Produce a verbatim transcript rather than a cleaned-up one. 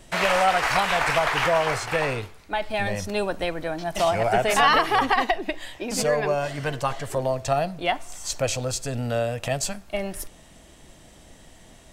You get a lot of comments about the Doris Day. My parents name. knew what they were doing. That's all I have to say. you so uh, you've been a doctor for a long time? Yes. Specialist in uh, cancer? In